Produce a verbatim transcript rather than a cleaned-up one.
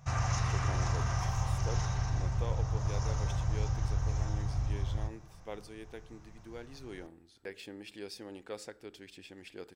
no to opowiada właściwie o tych zachowaniach zwierząt, bardzo je tak indywidualizując. Jak się myśli o Simonie Kossak, to oczywiście się myśli o tych